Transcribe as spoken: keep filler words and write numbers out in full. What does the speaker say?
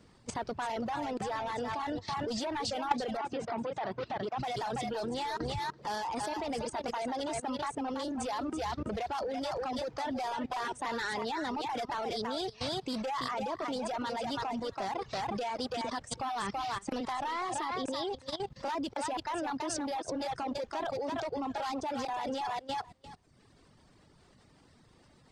satu Palembang menjalankan ujian nasional berbasis komputer. Kita pada tahun sebelumnya uh, S M P Negeri satu Palembang ini sempat meminjam beberapa unit komputer dalam pelaksanaannya, namun pada tahun ini tidak ada peminjaman lagi komputer dari pihak sekolah. Sementara saat ini telah dipersiapkan enam puluh sembilan unit komputer untuk memperlancar jalannya